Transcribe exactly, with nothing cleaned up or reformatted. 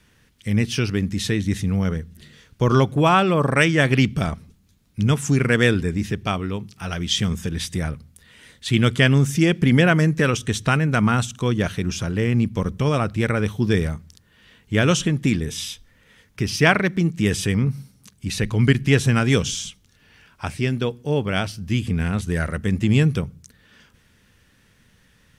en Hechos veintiséis, diecinueve. Por lo cual, oh rey Agripa, no fui rebelde, dice Pablo, a la visión celestial, sino que anuncié primeramente a los que están en Damasco y a Jerusalén y por toda la tierra de Judea, y a los gentiles, que se arrepintiesen y se convirtiesen a Dios, haciendo obras dignas de arrepentimiento.